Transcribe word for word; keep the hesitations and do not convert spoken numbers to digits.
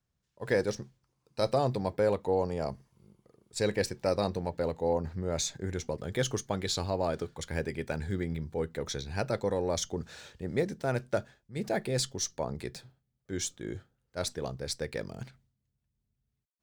Okei, että jos tämä taantumapelko on, ja selkeästi tämä taantumapelko on myös Yhdysvaltojen keskuspankissa havaitu, koska he teki tämän hyvinkin poikkeuksellisen hätäkoronlaskun, niin mietitään, että mitä keskuspankit pystyy tässä tilanteessa tekemään.